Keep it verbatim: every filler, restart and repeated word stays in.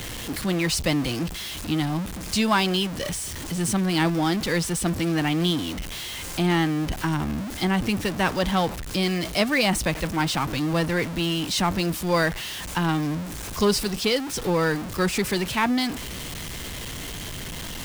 when you're spending. You know, do I need this? Is this something I want, or is this something that I need? And um, and I think that that would help in every aspect of my shopping, whether it be shopping for um, clothes for the kids or grocery for the cabinet.